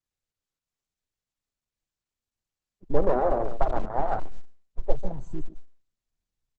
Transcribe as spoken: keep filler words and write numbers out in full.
No, no, para nada. Entonces, así,